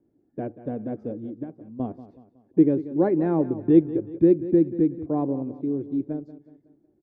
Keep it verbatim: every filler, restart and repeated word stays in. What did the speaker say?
That that that's a that's a must. Because right now the big the big big big problem on the Steelers defense